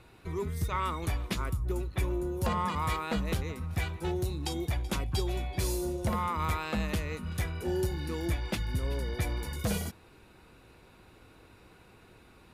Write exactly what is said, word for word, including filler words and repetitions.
Group sound, I don't know why. Oh no, I don't know why. Oh no, no.